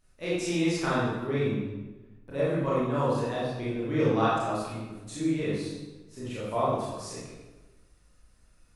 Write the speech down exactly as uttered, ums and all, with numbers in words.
eighteen is kind of green, but everybody knows it has been the real lighthouse keeper for two years, since your father took sick.